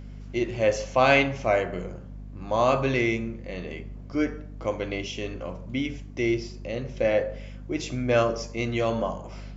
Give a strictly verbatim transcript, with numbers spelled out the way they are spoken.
IT has fine fibre marbling and A good combination of beef taste and fat which melts in your mouth